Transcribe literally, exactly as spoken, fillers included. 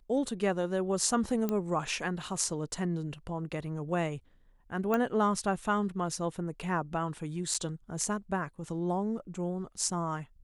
Altogether there was something of a rush and hustle attendant upon getting away, and when at last I found myself in the cab bound for Euston, I sat back with a long-drawn sigh.